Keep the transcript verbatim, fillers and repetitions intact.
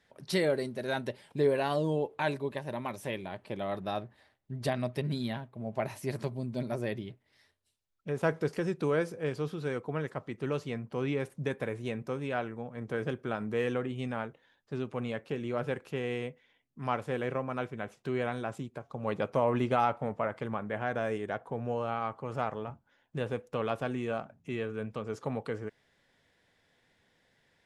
Chévere, interesante. Le hubiera dado algo que hacer a Marcela, que la verdad ya no tenía como para cierto punto en la serie. Exacto, es que si tú ves, eso sucedió como en el capítulo ciento diez de trescientos y algo, entonces el plan del original se suponía que él iba a hacer que Marcela y Roman al final sí tuvieran la cita, como ella toda obligada, como para que el man dejara de ir a cómoda a acosarla, le aceptó la salida y desde entonces como que se